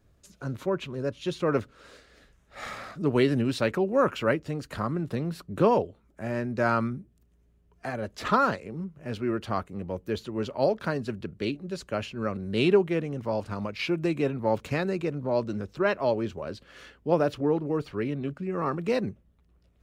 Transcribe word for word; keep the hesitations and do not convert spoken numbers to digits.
unfortunately, that's just sort of the way the news cycle works, right? Things come and things go. And um, at a time, as we were talking about this, there was all kinds of debate and discussion around NATO getting involved. How much should they get involved? Can they get involved? And the threat always was, well, that's World War Three and nuclear Armageddon.